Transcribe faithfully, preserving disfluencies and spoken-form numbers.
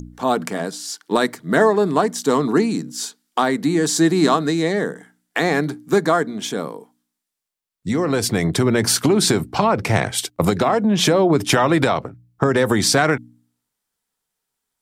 Podcasts like Marilyn Lightstone Reads, Idea City on the Air, and The Garden Show. You're listening to an exclusive podcast of The Garden Show with Charlie Dobbin, heard every Saturday.